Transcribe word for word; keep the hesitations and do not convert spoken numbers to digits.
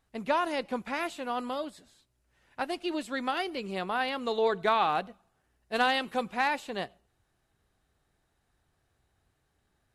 And God had compassion on Moses. I think he was reminding him, I am the Lord God, and I am compassionate.